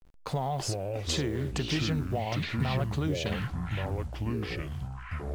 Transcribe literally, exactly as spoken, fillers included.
Class two, Division one, malocclusion. Malocclusion.